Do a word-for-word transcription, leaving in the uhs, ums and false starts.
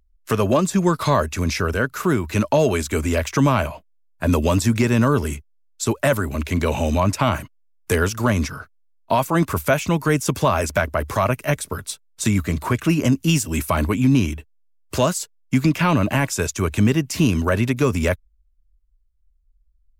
For the ones who work hard to ensure their crew can always go the extra mile, and the ones who get in early so everyone can go home on time, there's Grainger, offering professional-grade supplies backed by product experts so you can quickly and easily find what you need. Plus, you can count on access to a committed team ready to go the extra